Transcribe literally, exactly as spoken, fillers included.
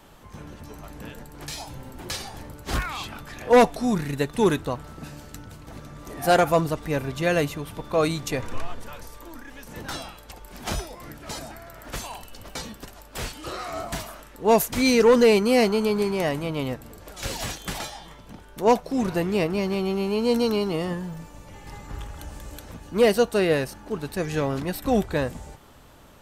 O kurde, który to? Zaraz wam zapierdzielę i się uspokoicie. O, wpij, runy! Nie, nie, nie, nie, nie, nie, nie, nie. O kurde, nie, nie, nie, nie, nie, nie, nie, nie, nie, nie. Nie, co to jest? Kurde, co ja wziąłem? Jaskółkę.